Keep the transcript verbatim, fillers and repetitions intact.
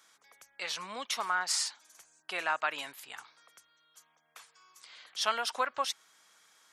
es mucho más que la apariencia. Son los cuerpos